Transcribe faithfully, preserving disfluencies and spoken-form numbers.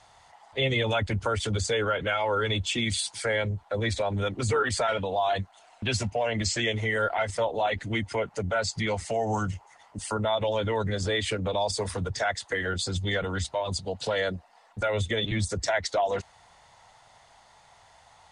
any elected person to say right now, or any Chiefs fan, at least on the Missouri side of the line. Disappointing to see and hear. I felt like we put the best deal forward for not only the organization, but also for the taxpayers, as we had a responsible plan that was going to use the tax dollars